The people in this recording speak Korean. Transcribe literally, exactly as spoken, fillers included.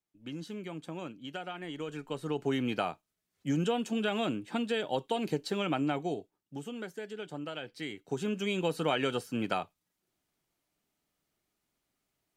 민심경청은 이달 안에 이루어질 것으로 보입니다. 윤 전 총장은 현재 어떤 계층을 만나고 무슨 메시지를 전달할지 고심 중인 것으로 알려졌습니다.